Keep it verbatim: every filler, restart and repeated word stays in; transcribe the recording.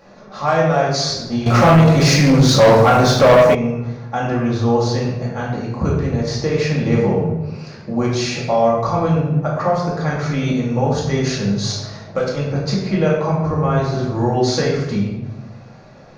highlights the chronic issues of understaffing, under-resourcing, and under-equipping at station level, which are common across the country in most stations, but in particular compromises rural safety.